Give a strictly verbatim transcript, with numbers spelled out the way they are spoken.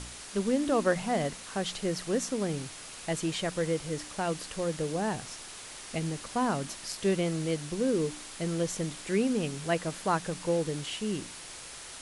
The wind overhead hushed his whistling as he shepherded his clouds toward the west, and the clouds stood in mid-blue and listened dreaming like a flock of golden sheep.